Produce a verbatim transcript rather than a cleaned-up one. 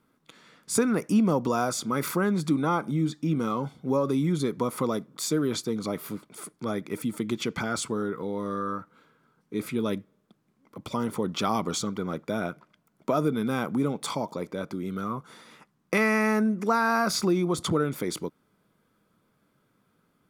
Sending an email blast. My friends do not use email. Well, they use it, but for like serious things, like for, like if you forget your password or if you're like applying for a job or something like that. But other than that, we don't talk like that through email. And lastly was Twitter and Facebook.